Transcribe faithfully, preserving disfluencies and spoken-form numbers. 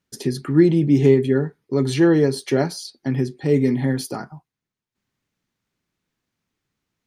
his greedy behavior, luxurious dress, and his pagan hairstyle.